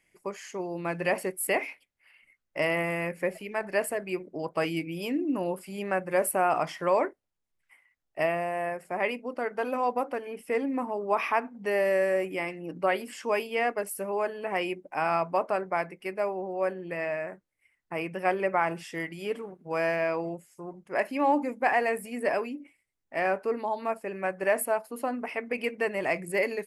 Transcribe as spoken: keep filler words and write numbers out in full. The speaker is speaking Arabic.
يخشوا مدرسة سحر. آه، ففي مدرسة بيبقوا طيبين وفي مدرسة أشرار. آه، فهاري بوتر ده اللي هو بطل الفيلم هو حد آه، يعني ضعيف شوية، بس هو اللي هيبقى بطل بعد كده، وهو اللي هيتغلب على الشرير و- وف- وبتبقى في مواقف بقى لذيذة قوي. آه، طول ما هما في المدرسة، خصوصا بحب جدا الأجزاء اللي